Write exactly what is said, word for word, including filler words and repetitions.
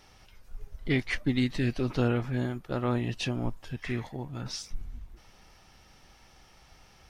یک بلیط دو طرفه برای چه مدتی خوب است؟